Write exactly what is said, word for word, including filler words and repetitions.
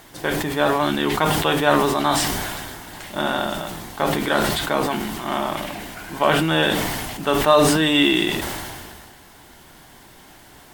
efekty ukat tutaj wiarwa za nas като играти, че казвам. Важно е да тази